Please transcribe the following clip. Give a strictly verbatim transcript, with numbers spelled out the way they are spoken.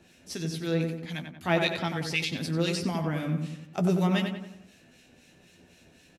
to this really kind of private conversation. It was a really small room of the woman